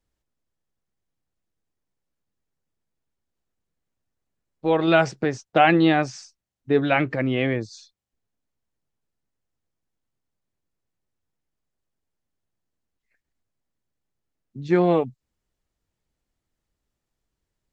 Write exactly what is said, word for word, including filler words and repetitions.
Por las pestañas de Blancanieves. Yo